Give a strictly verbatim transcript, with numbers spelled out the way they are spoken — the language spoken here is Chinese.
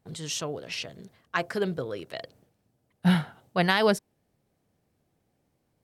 就是收我的身。I couldn't believe it. When I was